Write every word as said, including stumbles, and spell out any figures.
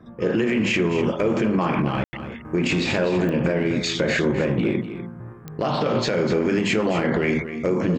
at Livingshall Open Mic Night, which is held in a very special venue. Last October, Withenshaw Library opened